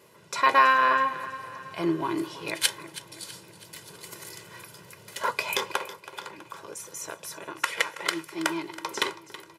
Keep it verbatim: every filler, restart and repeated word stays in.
Ta-da! And one here. Okay, I'm gonna close this up so I don't drop anything in it.